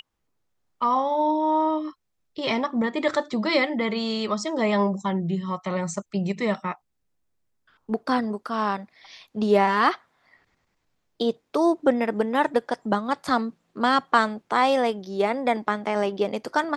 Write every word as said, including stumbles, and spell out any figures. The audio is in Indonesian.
Oh, ih enak berarti deket juga ya dari, maksudnya nggak yang bukan di hotel yang sepi gitu ya Kak? Bukan, bukan. Dia itu bener-bener deket banget sama Pantai Legian dan Pantai Legian itu kan